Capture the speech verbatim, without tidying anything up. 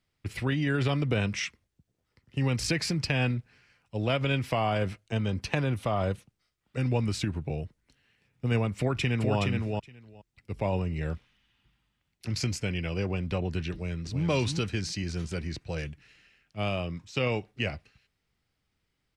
three years on the bench. He went six and ten, eleven and five, and then ten and five, and won the Super Bowl. Then they went fourteen and one the following year. And since then, you know, they win double-digit wins, wins most of his seasons that he's played. Um, so, yeah.